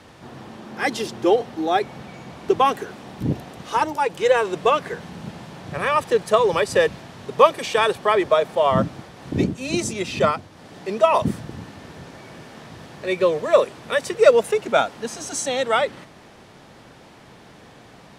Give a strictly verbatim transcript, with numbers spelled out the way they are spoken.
I just don't like the bunker. How do I get out of the bunker? And I often tell them, I said, the bunker shot is probably by far the easiest shot in golf. And they go, really? And I said, yeah, well, think about it. This is the sand, right?